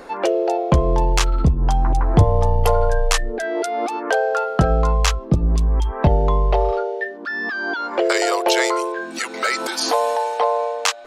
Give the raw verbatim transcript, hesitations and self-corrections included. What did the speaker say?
Hey yo, Jamie, you made this.